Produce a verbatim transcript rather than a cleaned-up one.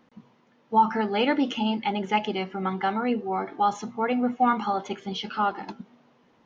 Walker later became an executive for Montgomery Ward while supporting reform politics in Chicago.